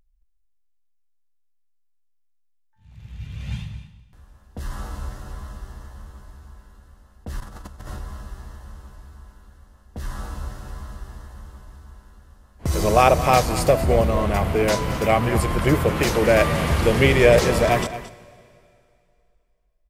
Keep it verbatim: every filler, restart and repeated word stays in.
There's a lot of positive stuff going on out there that our music can do for people that the media is actually